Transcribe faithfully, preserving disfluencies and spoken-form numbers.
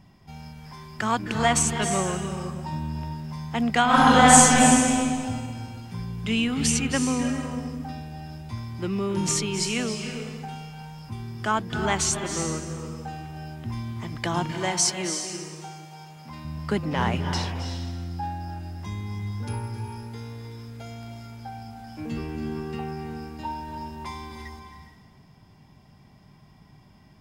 God bless the moon, and God bless me. Do you see the moon? The moon sees you. God bless the moon, and God bless you. Good night.